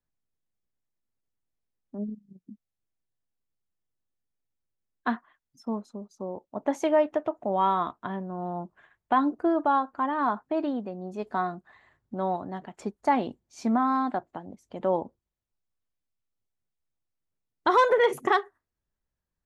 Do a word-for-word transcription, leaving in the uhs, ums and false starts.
うん。あ、そうそうそう。私が行ったとこは、あの、バンクーバーからフェリーでにじかんのなんかちっちゃい島だったんですけど、あ、本当ですか？